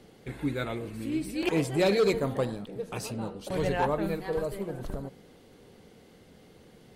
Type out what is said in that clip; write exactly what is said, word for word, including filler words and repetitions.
Cuidar a los niños. Sí, sí. Es diario de campaña. Así me gusta. Pues de que va bien el color azul, lo buscamos.